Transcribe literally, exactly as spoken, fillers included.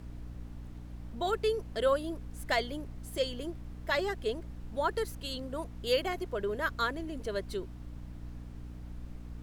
Boating, rowing, sculling, sailing, kayaking, water స్కీయింగ్ను ఏడాది పొడవునా ఆనందించవచ్చు.